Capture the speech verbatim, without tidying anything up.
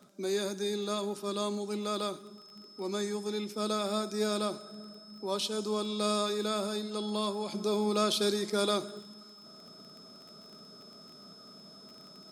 من يهده الله فلا مضل له ومن يضلل فلا هادي له، وأشهد أن لا إله إلا الله وحده لا شريك له